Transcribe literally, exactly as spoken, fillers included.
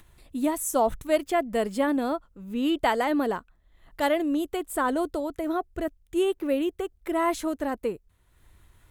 या सॉफ्टवेअरच्या दर्जानं वीट आलाय मला, कारण मी ते चालवतो तेव्हा प्रत्येक वेळी ते क्रॅश होत राहते.